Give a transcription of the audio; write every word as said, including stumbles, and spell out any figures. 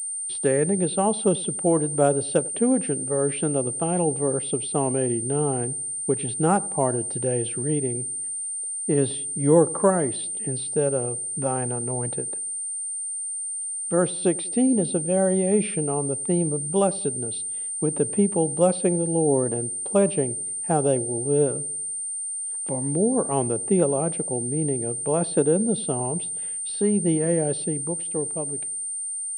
Standing is also supported by the Septuagint version of the final verse of Psalm eighty-nine, which is not part of today's reading, is your Christ instead of thine anointed. Verse sixteen is a variation on the theme of blessedness, with the people blessing the Lord and pledging how they will live. For more on the theological meaning of blessed in the Psalms, see the A I C Bookstore publication.